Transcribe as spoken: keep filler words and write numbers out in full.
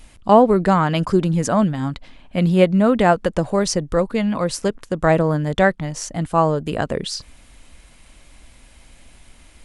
All were gone, including his own mount, and he had no doubt that the horse had broken or slipped the bridle in the darkness and followed the others.